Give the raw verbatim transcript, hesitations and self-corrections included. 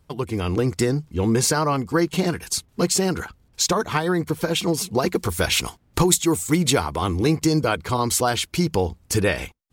Looking on LinkedIn, you'll miss out on great candidates like Sandra. Start hiring professionals like a professional. Post your free job on linkedin dot com slash people today.